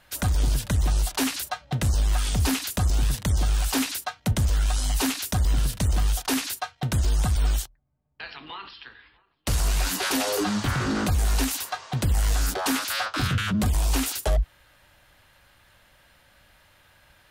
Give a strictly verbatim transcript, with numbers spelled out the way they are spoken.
That's a monster.